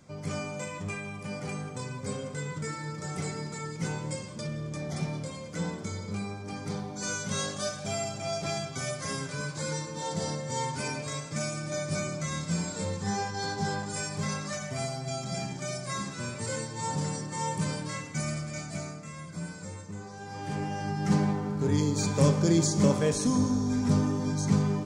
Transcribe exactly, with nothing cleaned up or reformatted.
Cristo, Cristo Jesús,